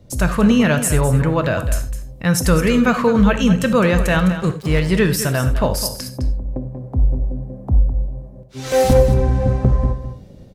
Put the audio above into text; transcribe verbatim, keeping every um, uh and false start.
stationerats i området. En större invasion har inte börjat än, uppger Jerusalem Post.